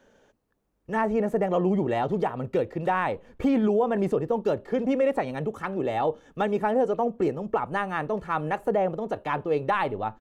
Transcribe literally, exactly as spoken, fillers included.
หน้าที่นักแสดงเรารู้อยู่แล้วทุกอย่างมันเกิดขึ้นได้พี่รู้ว่ามันมีส่วนที่ต้องเกิดขึ้นพี่ไม่ได้สั่งอย่างนั้นทุกครั้งอยู่แล้วมันมีครั้งที่เราจะต้องเปลี่ยนต้องปรับหน้างานต้องทำนักแสดงมันต้องจัดการตัวเองได้เดี๋ยววะ